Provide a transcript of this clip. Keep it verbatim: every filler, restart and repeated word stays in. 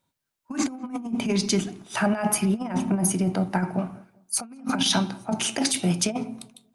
Хөл өмнөний тэр жил Ланаа цэргийн албанаас ирээд удаагүй сумын хор шамд худалдагч байжээ.